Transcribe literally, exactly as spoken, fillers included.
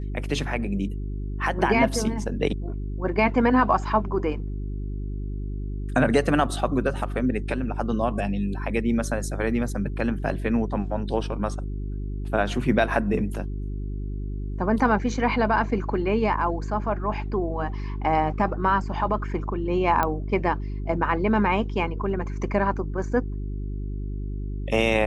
اكتشف حاجه جديده حتى عن ورجعت نفسي من صدقني. ورجعت منها بأصحاب جداد. انا رجعت منها باصحاب جداد حرفيا بنتكلم لحد النهارده، يعني الحاجه دي مثلا السفريه دي مثلا بتكلم في ألفين وتمنتاشر مثلا، فشوفي بقى لحد امتى. طب انت ما فيش رحلة بقى في الكلية او سفر رحته آه، تب- مع صحابك في الكلية او كده، آه، معلمة معاك يعني كل ما تفتكرها تتبسط؟ آه،